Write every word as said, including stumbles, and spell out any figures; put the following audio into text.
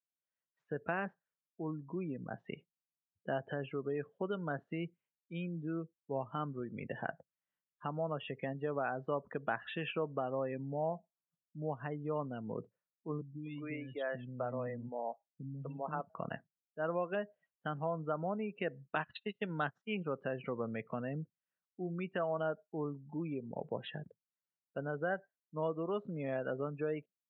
سپس الگوی مسیح. در تجربه خود مسیح این دو با هم روی می‌دهد. همانا شکنجه و عذاب که بخشش را برای ما مهیا نمود، الگویی گشت برای ما که محب کنه. در واقع تنها آن زمانی که بخشش مسیح را تجربه می‌کنیم او می‌تواند الگوی ما باشد. به نظر نادرست می‌آید از آن جایی